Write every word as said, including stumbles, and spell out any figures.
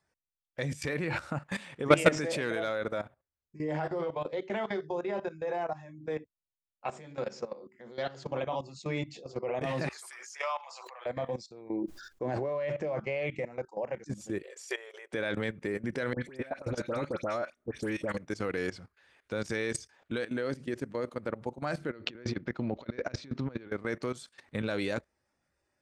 ¿En serio? Es Sí, bastante ese, chévere, la verdad. sí, es algo que po- eh, creo que podría atender a la gente haciendo eso, que tuviera su problema con su Switch, o su problema con su Sí, suscripción, o su problema con su con el juego este o aquel que no le corre, que se no sé sí, qué. sí, literalmente, literalmente ya nuestro trabajo trataba específicamente sobre eso. Entonces, lue- luego si quieres te puedo contar un poco más, pero quiero decirte como cuáles han sido tus mayores retos en la vida